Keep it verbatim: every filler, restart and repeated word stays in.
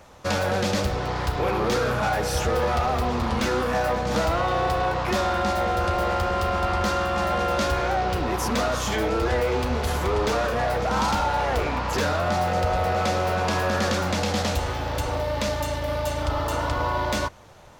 When we're high strung, you have the gun. It's much too late for what have I done.